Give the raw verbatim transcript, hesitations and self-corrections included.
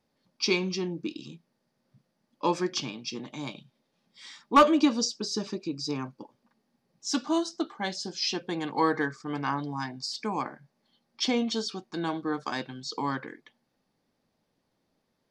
change in B over change in A. Let me give a specific example. Suppose the price of shipping an order from an online store changes with the number of items ordered.